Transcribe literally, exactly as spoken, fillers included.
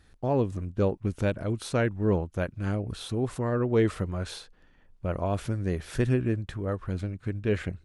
All of them dealt with that outside world that now was so far away from us, but often they fitted into our present condition.